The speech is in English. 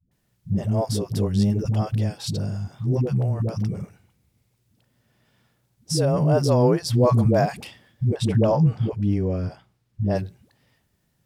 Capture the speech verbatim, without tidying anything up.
and also towards the end of the podcast, uh, a little bit more about the moon. So, as always, welcome back, Mister Dalton. Hope you uh, had